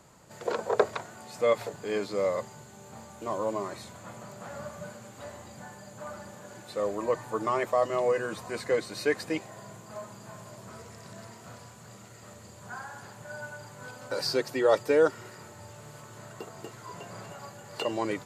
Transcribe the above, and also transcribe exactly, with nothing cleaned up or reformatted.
stuff is uh, not real nice. So we're looking for ninety-five milliliters. This goes to sixty. That's sixty right there. Someone needs